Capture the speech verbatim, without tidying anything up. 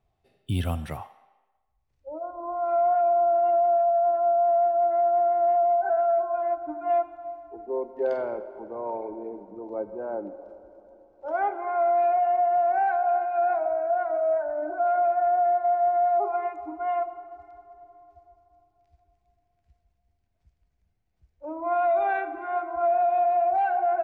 ایران را. بزرگت خدای عزوجل